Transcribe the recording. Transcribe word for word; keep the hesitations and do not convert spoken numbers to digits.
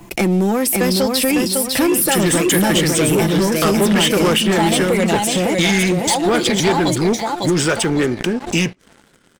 And more special more treats. Special Come celebrate Mother's Day at Whole Foods Market. A pomyśl właśnie, Alicja, i płacić jeden dług już zaciągnięty i